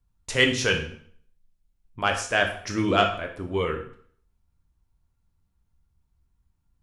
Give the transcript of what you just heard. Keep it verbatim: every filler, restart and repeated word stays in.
Tension. My staff drew up at the word.